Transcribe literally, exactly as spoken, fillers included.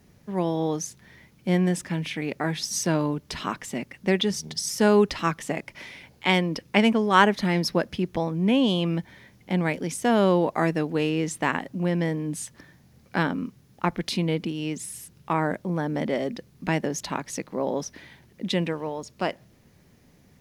roles in this country are so toxic. They're just so toxic. And I think a lot of times what people name, and rightly so, are the ways that women's um, opportunities are limited by those toxic roles, gender roles. But